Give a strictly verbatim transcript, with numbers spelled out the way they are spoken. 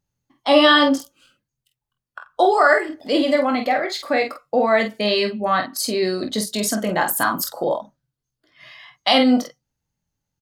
And, or they either want to get rich quick or they want to just do something that sounds cool. And